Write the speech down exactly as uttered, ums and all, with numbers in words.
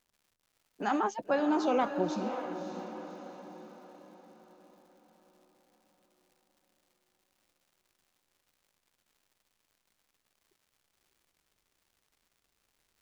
Nada más se puede una sola cosa.